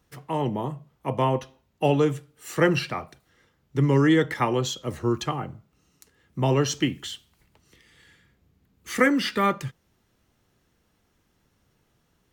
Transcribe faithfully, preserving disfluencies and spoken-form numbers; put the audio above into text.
Alma about Olive Fremstadt, the Maria Callas of her time. Mahler speaks. Fremstadt